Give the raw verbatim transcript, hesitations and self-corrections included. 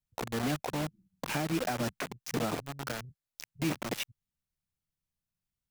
kumenya ko hari abatutsi bahunga bifashishije